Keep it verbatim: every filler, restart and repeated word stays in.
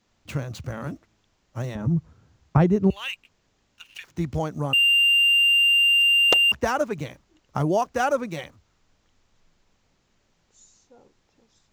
transparent. I am. I didn't like the fifty-point run. I walked out of a game. I walked out of a game.